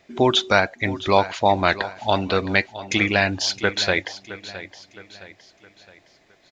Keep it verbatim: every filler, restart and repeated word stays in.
Reports back in blog format on the McClelland's website.